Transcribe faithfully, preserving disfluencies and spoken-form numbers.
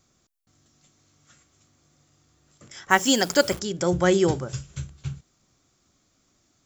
афина кто такие долбоебы